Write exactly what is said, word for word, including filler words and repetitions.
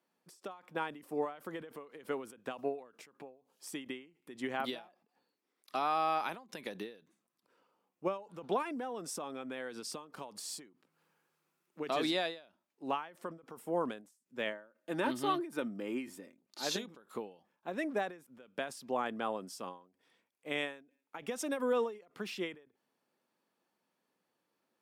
stock ninety-four. I forget if it, if it was a double or triple C D. Did you have yeah. that? Uh, I don't think I did. Well, the Blind Melon song on there is a song called Soup, which oh, is yeah, yeah. live from the performance there. And that mm-hmm. song is amazing. I Super think, cool. I think that is the best Blind Melon song. And I guess I never really appreciated